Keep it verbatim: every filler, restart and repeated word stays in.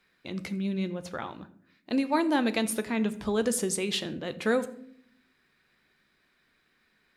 in communion with Rome, and he warned them against the kind of politicization that drove